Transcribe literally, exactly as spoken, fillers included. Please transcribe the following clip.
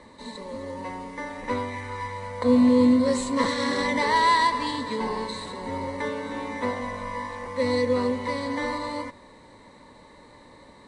Tu mundo es maravilloso, pero aunque